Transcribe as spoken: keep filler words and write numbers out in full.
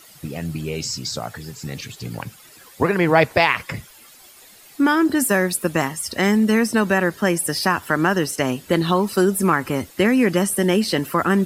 the N B A seesaw because it's an interesting one. We're going to be right back. Mom deserves the best, and there's no better place to shop for Mother's Day than Whole Foods Market. They're your destination for